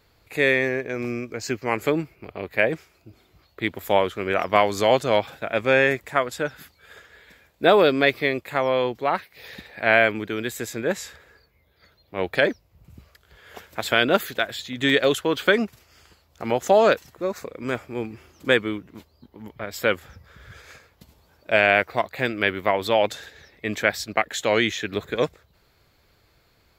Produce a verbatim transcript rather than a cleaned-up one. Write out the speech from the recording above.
in a Superman film. Okay, people thought it was going to be like Val Zod or that other character. No, we're making Caro Black, and um, we're doing this, this and this. Okay, that's fair enough. That's, you do your Elseworlds thing, I'm all for it. Go for it. Well, maybe instead of uh, Clark Kent, maybe Val Zod. Interesting backstory, you should look it up.